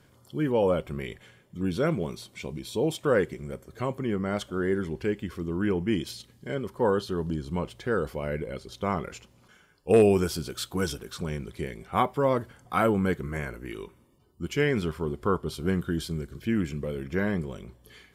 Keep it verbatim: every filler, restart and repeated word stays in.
Leave all that to me. The resemblance shall be so striking that the company of masqueraders will take you for the real beasts, and of course there will be as much terrified as astonished." "Oh, this is exquisite," exclaimed the king. "Hop-Frog, I will make a man of you." The chains are for the purpose of increasing the confusion by their jangling.